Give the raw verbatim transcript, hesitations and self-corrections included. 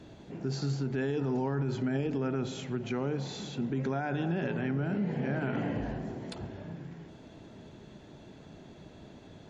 This is the day the Lord has made. Let us rejoice and be glad in it. Amen? Yeah.